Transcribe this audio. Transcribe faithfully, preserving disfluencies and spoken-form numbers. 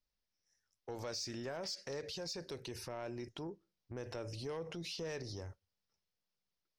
Ο Βασιλιάς έπιασε το κεφάλι του με τα δυο του χέρια.